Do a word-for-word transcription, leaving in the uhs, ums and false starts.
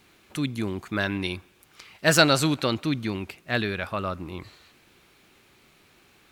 tudjunk menni. Ezen az úton tudjunk előre haladni.